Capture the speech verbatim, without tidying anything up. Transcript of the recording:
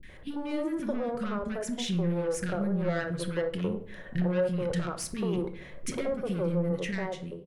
He knew that the whole complex machinery of Scotland Yard was working, and working at top speed, to implicate him in the tragedy.